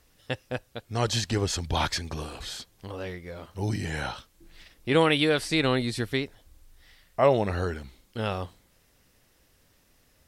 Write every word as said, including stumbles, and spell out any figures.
No, just give us some boxing gloves. Well, there you go. Oh, yeah. You don't want a U F C? You don't want to use your feet? I don't want to hurt him. Oh.